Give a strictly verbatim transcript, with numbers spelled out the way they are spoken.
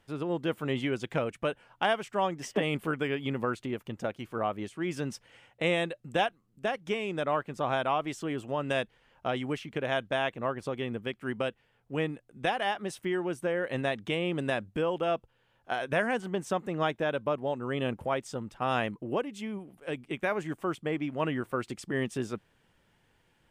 It's a little different as you as a coach, but I have a strong disdain for the University of Kentucky for obvious reasons. And that that game that Arkansas had obviously is one that uh, you wish you could have had back, and Arkansas getting the victory. But when that atmosphere was there and that game and that build-up, uh, there hasn't been something like that at Bud Walton Arena in quite some time. What did you uh, – that was your first, maybe one of your first experiences of